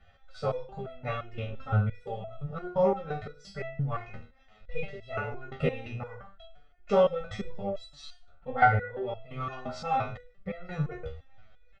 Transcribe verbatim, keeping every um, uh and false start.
so cooling down the incline before an ornamental spring wagon, painted yellow and gaily marked, drawn by two horses, a wagoner walking alongside, bearing a ribbon.